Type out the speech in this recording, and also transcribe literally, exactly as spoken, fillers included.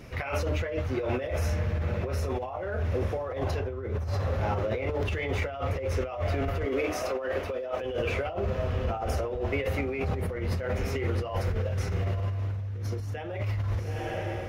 Concentrate you'll mix with some water and pour into the roots. Uh, the annual tree and shrub takes about two to three weeks to work its way up into the shrub, uh, so it will be a few weeks before you start to see results for this. Systemic